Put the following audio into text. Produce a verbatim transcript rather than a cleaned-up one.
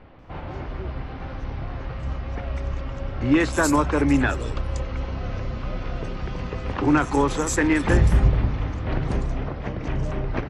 Y esta no ha terminado. ¿Una cosa, teniente?